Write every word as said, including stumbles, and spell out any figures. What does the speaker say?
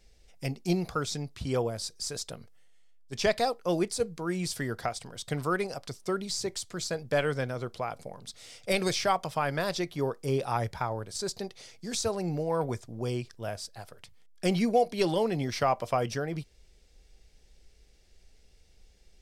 and in-person P O S system. The checkout, oh, it's a breeze for your customers, converting up to thirty-six percent better than other platforms. And with Shopify Magic, your A I-powered assistant, you're selling more with way less effort. And you won't be alone in your Shopify journey.